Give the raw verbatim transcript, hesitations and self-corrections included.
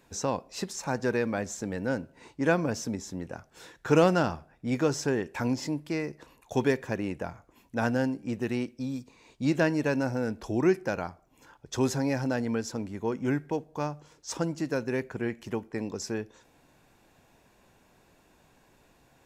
그래서 십사 절의 말씀에는 이런 말씀이 있습니다. 그러나 이것을 당신께 고백하리이다. 나는 이들이 이 이단이라는 하는 돌을 따라 조상의 하나님을 섬기고 율법과 선지자들의 글을 기록된 것을